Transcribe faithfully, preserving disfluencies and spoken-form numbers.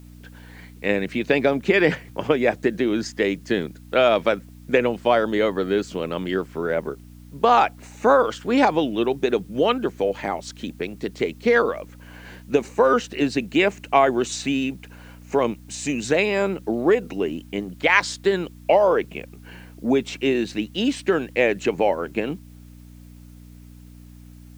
And if you think I'm kidding, all you have to do is stay tuned. Uh, if I, they don't fire me over this one, I'm here forever. But first, we have a little bit of wonderful housekeeping to take care of. The first is a gift I received from Suzanne Ridley in Gaston, Oregon, which is the eastern edge of Oregon.